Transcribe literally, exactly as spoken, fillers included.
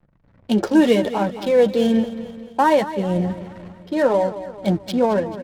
Included are pyridine, thiophene, pyrrole, and furan.